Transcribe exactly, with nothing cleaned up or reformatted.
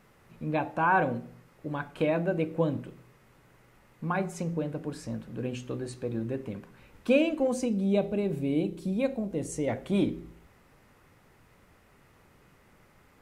engataram uma queda de quanto? Mais de cinquenta por cento durante todo esse período de tempo. Quem conseguia prever que ia acontecer aqui